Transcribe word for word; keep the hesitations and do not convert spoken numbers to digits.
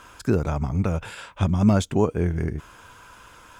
Der er mange, der har meget, meget store øh,